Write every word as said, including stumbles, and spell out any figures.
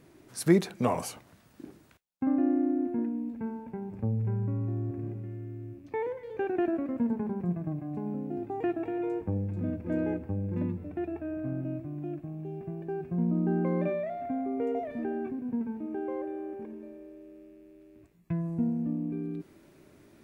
Sweet North.